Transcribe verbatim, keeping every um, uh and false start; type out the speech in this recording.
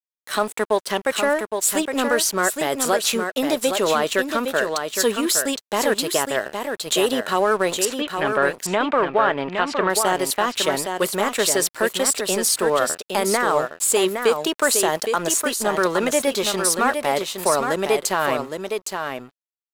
Comfortable temperature? Comfortable Sleep temperature? Number smart Sleep beds let you individualize your comfort, so you sleep better so you together. Sleep better together. J D Power ranks J D Sleep Power Number ranks number number one in customer satisfaction with mattresses purchased in store. And now, save fifty percent on the Sleep Number limited edition smart bed for a limited time.